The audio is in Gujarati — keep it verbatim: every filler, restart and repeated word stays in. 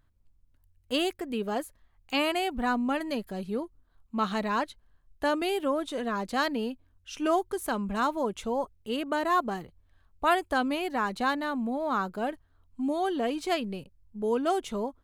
એક દિવસ, એણે બ્રાહ્મણને કહ્યું, મહારાજ, તમે રોજ રાજાને શ્લોક સંભળાવો છો એ બરાબર, પણ તમે રાજાના મોં આગળ મોં લઈ જઈને, બોલો છો.